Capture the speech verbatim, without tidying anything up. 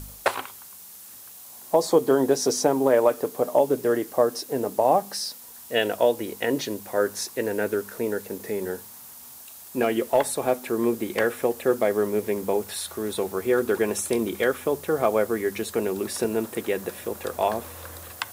Also, during this assembly, I like to put all the dirty parts in a box and all the engine parts in another cleaner container. Now you also have to remove the air filter by removing both screws over here. They're going to stain the air filter, however you're just going to loosen them to get the filter off.